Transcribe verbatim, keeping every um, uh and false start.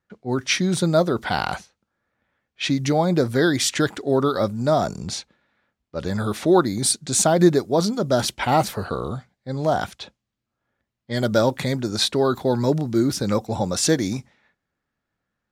or choose another path. She joined a very strict order of nuns, but in her forties decided it wasn't the best path for her and left. Annabelle came to the StoryCorps mobile booth in Oklahoma City.